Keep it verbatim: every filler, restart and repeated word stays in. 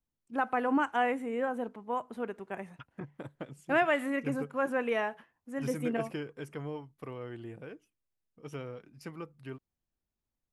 La paloma ha decidido hacer popó sobre tu cabeza. No me Sí, puedes decir que eso es siento, casualidad, es el yo siento, es destino. que es como probabilidades. O sea, siempre lo- yo